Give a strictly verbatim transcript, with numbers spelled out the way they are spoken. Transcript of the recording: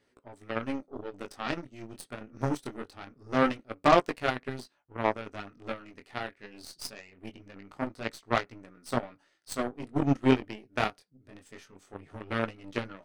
of learning all the time, you would spend most of your time learning about the characters rather than learning the characters, say, reading them in context, writing them, and so on. So it wouldn't really be that beneficial for your learning in general.